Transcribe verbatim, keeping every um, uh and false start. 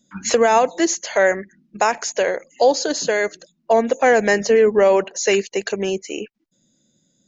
Throughout this term, Baxter also served on the Parliamentary Road Safety Committee.